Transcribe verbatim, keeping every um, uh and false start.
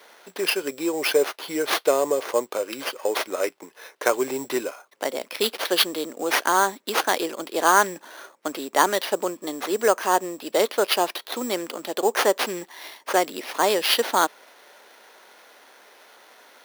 britische Regierungschef Keir Starmer von Paris aus leiten. Caroline Diller. Weil der Krieg zwischen den U S A, Israel und Iran und die damit verbundenen Seeblockaden die Weltwirtschaft zunehmend unter Druck setzen, sei die freie Schifffahrt